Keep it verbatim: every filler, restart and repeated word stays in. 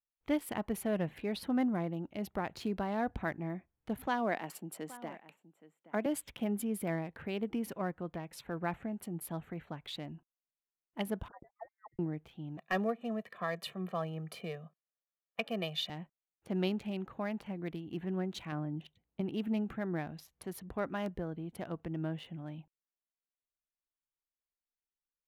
This episode of Fierce Women Writing is brought to you by our partner, the Flower Essences Flower deck. Essences deck. Artist Kinsey Zara created these oracle decks for reference and self-reflection. As a part of my writing routine, I'm working with cards from Volume two. Echinacea, to maintain core integrity even when challenged, and Evening Primrose, to support my ability to open emotionally.